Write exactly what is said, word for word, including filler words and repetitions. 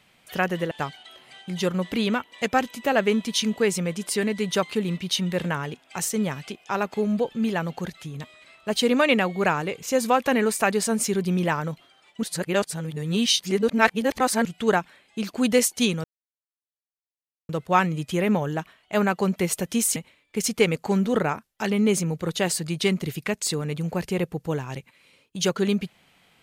Strade della città. Il giorno prima è partita la venticinquesima edizione dei Giochi Olimpici Invernali, assegnati alla Combo Milano Cortina. La cerimonia inaugurale si è svolta nello stadio San Siro di Milano, il cui destino, dopo anni di tira e molla, è una contestatissima che si teme condurrà all'ennesimo processo di gentrificazione di un quartiere popolare. I Giochi Olimpici